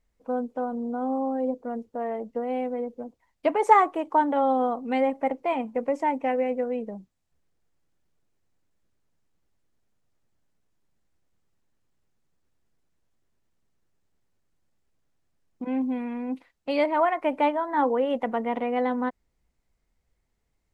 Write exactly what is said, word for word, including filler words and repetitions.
De pronto no, y de pronto llueve, de pronto. Yo pensaba que cuando me desperté, yo pensaba que había llovido. Ujú. Y yo decía, bueno, que caiga una agüita para que riegue la.